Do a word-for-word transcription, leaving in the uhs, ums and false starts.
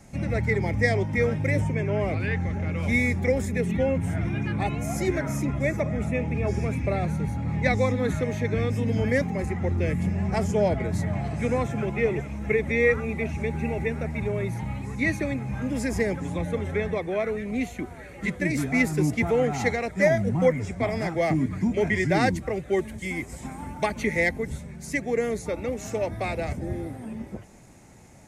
Daquele martelo ter um preço menor, que trouxe descontos acima de cinquenta por cento em algumas praças. E agora nós estamos chegando no momento mais importante, as obras, que o nosso modelo prevê um investimento de noventa bilhões. E esse é um dos exemplos. Nós estamos vendo agora o início de três pistas que vão chegar até o Porto de Paranaguá. Mobilidade para um porto que bate recordes, segurança não só para o